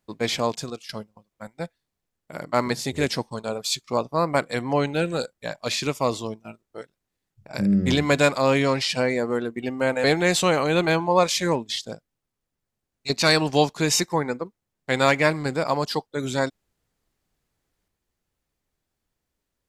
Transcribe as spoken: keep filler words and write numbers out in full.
beş altı yıldır hiç oynamadım ben de. Ee, Ben Metin iki de çok oynardım. Silk Road falan. Ben M M O oyunlarını yani aşırı fazla oynardım böyle. Yani Hmm. bilinmeden Aion, Shaya böyle bilinmeyen. Benim en son oynadığım M M O'lar şey oldu işte. Geçen yıl WoW Classic oynadım. Fena gelmedi ama çok da güzel